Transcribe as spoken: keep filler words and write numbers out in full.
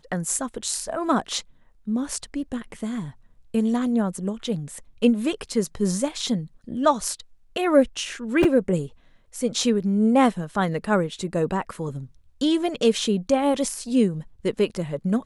and suffered so much must be back there, in Lanyard's lodgings, in Victor's possession, lost irretrievably, since she would never find the courage to go back for them, even if she dared assume that Victor had not